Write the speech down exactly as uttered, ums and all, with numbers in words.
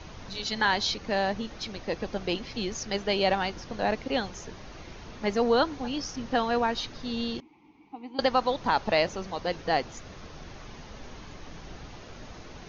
de ginástica rítmica, que eu também fiz, mas daí era mais quando eu era criança. Mas eu amo isso, então eu acho que talvez eu deva voltar para essas modalidades.